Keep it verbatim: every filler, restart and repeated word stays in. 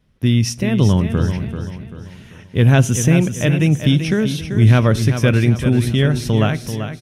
the standalone version. It has the same editing features. We have our six editing tools here. Select,